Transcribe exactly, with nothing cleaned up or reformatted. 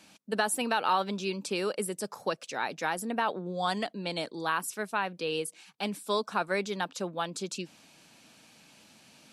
The best thing about Olive and June too is it's a quick dry. Dries in about one minute, lasts for five days, and full coverage in up to one to two